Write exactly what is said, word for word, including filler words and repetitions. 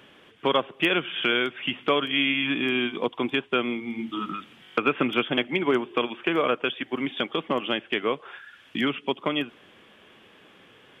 Po raz pierwszy w historii, odkąd jestem prezesem Zrzeszenia Gmin Województwa Lubuskiego, ale też i burmistrzem Krosna Odrzańskiego, już pod koniec